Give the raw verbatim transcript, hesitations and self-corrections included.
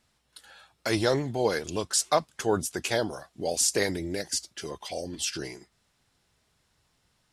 A young boy looks up towards the camera while standing next to a calm stream.